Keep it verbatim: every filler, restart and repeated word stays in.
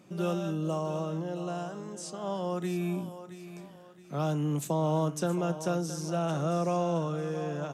الله الأنصاري عن فاطمة الزهراء